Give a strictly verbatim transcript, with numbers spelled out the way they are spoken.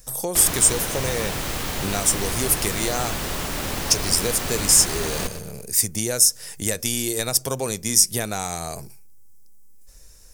και σου εύχομαι να σου δοθεί ευκαιρία και της δεύτερης ε, θητείας, γιατί ένας προπονητής για να